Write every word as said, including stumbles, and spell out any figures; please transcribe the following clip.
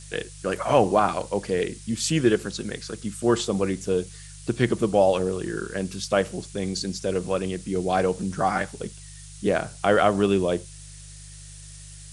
it. You're like, oh, wow, okay. You see the difference it makes. Like you force somebody to to pick up the ball earlier and to stifle things instead of letting it be a wide open drive. Like, yeah, I, I really like